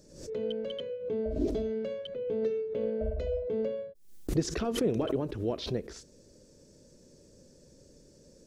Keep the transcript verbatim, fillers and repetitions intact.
Discovering what you want to watch next.